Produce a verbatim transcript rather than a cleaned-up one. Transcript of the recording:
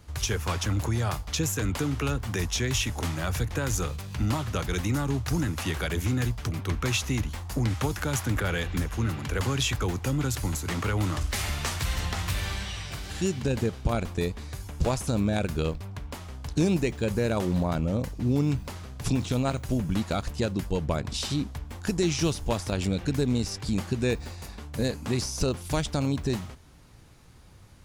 Ce facem cu ea? Ce se întâmplă? De ce și cum ne afectează? Magda Grădinaru pune în fiecare vineri punctul pe știri. Un podcast în care ne punem întrebări și căutăm răspunsuri împreună. Cât de departe poate să meargă în decăderea umană un funcționar public actiat după bani? Și cât de jos poate să ajungă, cât de meschin, cât de... Deci să faci anumite